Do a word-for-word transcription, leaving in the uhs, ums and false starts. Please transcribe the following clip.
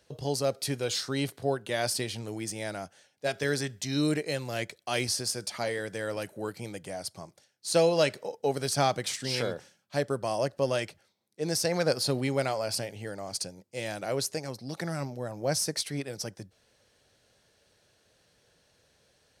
pulls up to the Shreveport gas station, Louisiana, that there's a dude in like ISIS attire there, like working the gas pump. So like over the top, extreme, sure. hyperbolic, but like in the same way that, so we went out last night here in Austin and I was thinking, I was looking around, we're on West sixth Street and it's like the